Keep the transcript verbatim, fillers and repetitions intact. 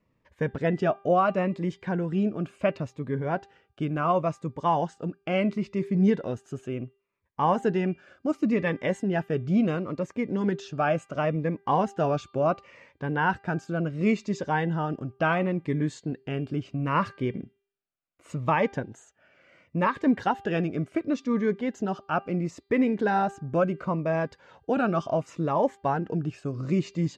Verbrennt ja ordentlich Kalorien und Fett, hast du gehört. Genau, was du brauchst, um endlich definiert auszusehen. Außerdem musst du dir dein Essen ja verdienen und das geht nur mit schweißtreibendem Ausdauersport. Danach kannst du dann richtig reinhauen und deinen Gelüsten endlich nachgeben. Zweitens. Nach dem Krafttraining im Fitnessstudio geht's noch ab in die Spinning Class, Body Combat oder noch aufs Laufband, um dich so richtig